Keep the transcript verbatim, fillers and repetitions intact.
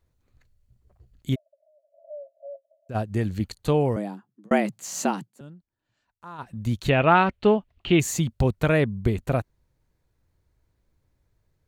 del Victoria Brett Sutton ha dichiarato che si potrebbe trattare